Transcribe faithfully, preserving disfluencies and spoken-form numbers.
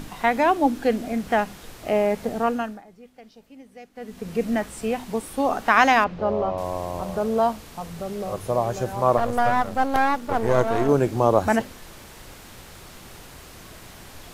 حاجه. ممكن انت آه تقرا لنا المقادير تاني. شايفين ازاي ابتدت الجبنه تسيح؟ بصوا تعالى يا عبد الله. آه. عبد الله عبد الله بصراحه شوف ما راح استنى. عبد الله عبد الله عبد الله عيونك ما راح